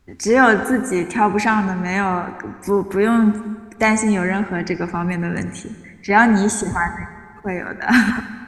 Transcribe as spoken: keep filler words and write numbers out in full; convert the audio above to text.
只有自己挑不上的，没有不不用担心有任何这个方面的问题，只要你喜欢的，会有的。